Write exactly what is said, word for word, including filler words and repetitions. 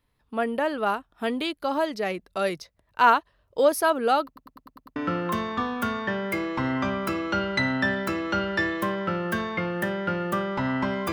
मंडल वा हण्डी कहल जाइत अछि आ ओसब लग